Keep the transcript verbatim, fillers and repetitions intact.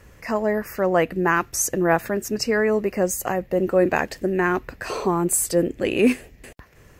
color for like maps and reference material because I've been going back to the map constantly.